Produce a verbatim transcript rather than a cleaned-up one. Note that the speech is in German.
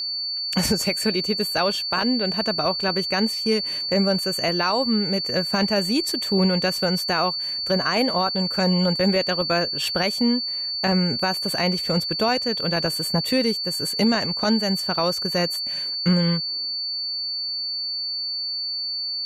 Also Sexualität ist sau spannend und hat aber auch, glaube ich, ganz viel, wenn wir uns das erlauben, mit äh, Fantasie zu tun und dass wir uns da auch drin einordnen können. Und wenn wir darüber sprechen, ähm, was das eigentlich für uns bedeutet, oder das ist natürlich, das ist immer im Konsens vorausgesetzt, mh,